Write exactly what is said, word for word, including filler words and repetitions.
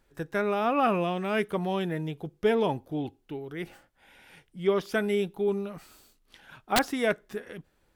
Tällä alalla on aikamoinen niin kuin pelon kulttuuri, jossa niin kuin asiat